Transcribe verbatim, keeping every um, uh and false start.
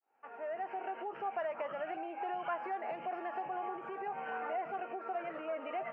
Acceder a esos recursos para que a través del Ministerio de Educación, en coordinación con los municipios, esos recursos vayan en directo